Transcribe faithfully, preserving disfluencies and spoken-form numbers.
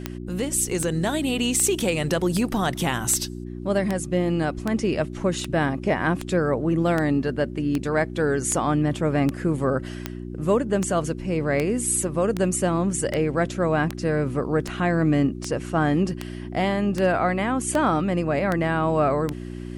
This is a nine eighty C K N W podcast. Well, there has been uh, plenty of pushback after we learned that the directors on Metro Vancouver voted themselves a pay raise, voted themselves a retroactive retirement fund, and uh, are now some, anyway, are now uh, or